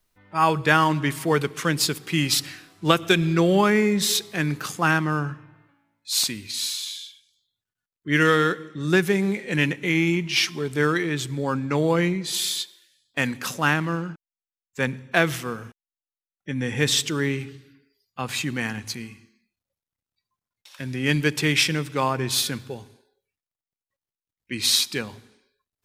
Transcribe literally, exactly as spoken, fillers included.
Bow down before the Prince of Peace. Let the noise and clamor cease. We are living in an age where there is more noise and clamor than ever in the history of humanity. And the invitation of God is simple. Be still.